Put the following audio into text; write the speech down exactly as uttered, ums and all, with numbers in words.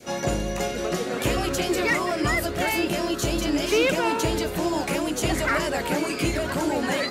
Can we change a rule and know the person? Can we change a nation? Can we change a fool? Can we change the weather? Can we keep it cool?